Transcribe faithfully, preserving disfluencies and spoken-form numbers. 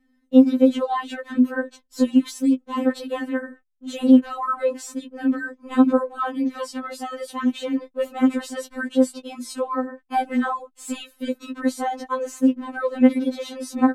Individualize or convert, so you sleep better together. J D Power Rig Sleep Number, number one in customer satisfaction with mattresses purchased in-store. And now, save fifty percent on the Sleep Number limited edition smart